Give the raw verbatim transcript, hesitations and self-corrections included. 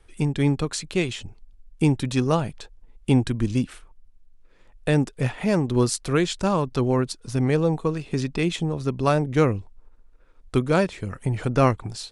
into intoxication, into delight, into belief. And a hand was stretched out towards the melancholy hesitation of the blind girl, to guide her in her darkness.